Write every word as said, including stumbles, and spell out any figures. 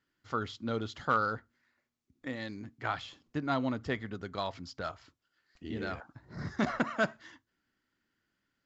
first noticed her, and gosh, didn't I want to take her to the golf and stuff? You yeah. know.